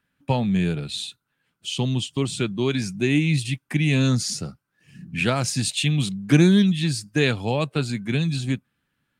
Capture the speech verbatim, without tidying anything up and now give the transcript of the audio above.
Palmeiras. Somos torcedores desde criança. Já assistimos grandes derrotas e grandes vitórias